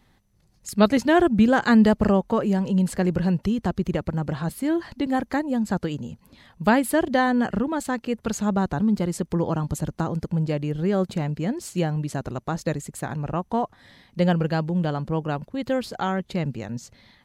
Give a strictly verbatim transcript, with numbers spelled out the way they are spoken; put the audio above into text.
Smart Listener, bila Anda perokok yang ingin sekali berhenti tapi tidak pernah berhasil, dengarkan yang satu ini. Pfizer dan Rumah Sakit Persahabatan mencari sepuluh orang peserta untuk menjadi real champions yang bisa terlepas dari siksaan merokok dengan bergabung dalam program Quitters Are Champions.